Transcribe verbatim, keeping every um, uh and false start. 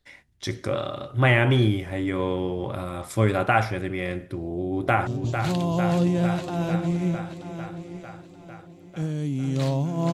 这个迈阿密还有呃佛罗里达大学这边读大读大读大读大读大读大读大读大读大读大。